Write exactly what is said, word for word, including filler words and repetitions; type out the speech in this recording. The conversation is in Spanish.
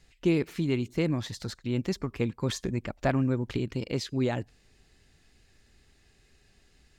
que fidelicemos estos clientes porque el coste de captar un nuevo cliente es muy alto.